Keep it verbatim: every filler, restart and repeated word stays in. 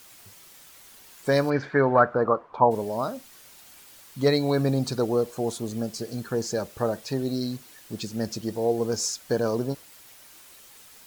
Families feel like they got told a lie. Getting women into the workforce was meant to increase our productivity, which is meant to give all of us better living.